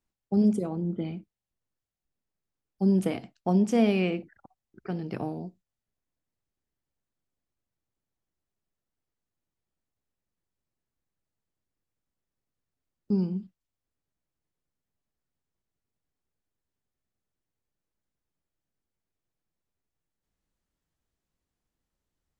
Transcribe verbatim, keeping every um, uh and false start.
언제, 언제, 언제, 언제 느꼈는데, 어, 음,